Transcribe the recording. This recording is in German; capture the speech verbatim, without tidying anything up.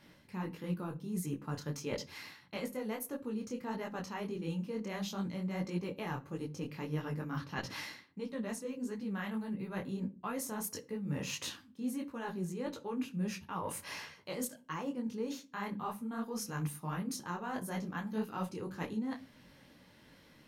Karl Gregor Gysi porträtiert. Er ist der letzte Politiker der Partei Die Linke, der schon in der D D R Politikkarriere gemacht hat. Nicht nur deswegen sind die Meinungen über ihn äußerst gemischt. Gysi polarisiert und mischt auf. Er ist eigentlich ein offener Russlandfreund, aber seit dem Angriff auf die Ukraine